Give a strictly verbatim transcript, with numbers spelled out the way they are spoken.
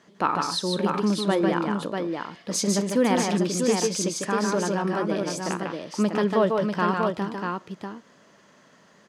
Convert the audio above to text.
passo, un ritmo sbagliato. La sensazione era che mi stessi seccando la gamba destra, come talvolta capita